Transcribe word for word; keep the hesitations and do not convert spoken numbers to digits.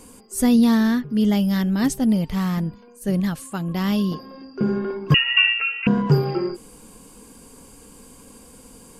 ไซยามีรายงานมาเสนอทานเสิญหับฟังได้